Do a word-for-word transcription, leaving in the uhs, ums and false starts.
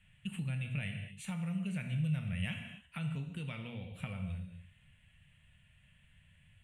खुगानिफ्राय सामब्राम गोजानि मोनामनाया आंखौ गोबाल' खालामो।